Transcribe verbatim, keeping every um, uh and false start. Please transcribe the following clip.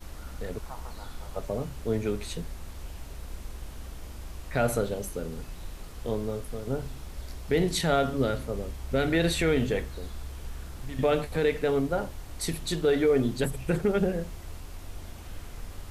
E, bu kampanyada falan oyunculuk için. Kals ajanslarına. Ondan sonra beni çağırdılar falan. Ben bir ara şey oynayacaktım. Bir banka reklamında çiftçi dayı oynayacaktım.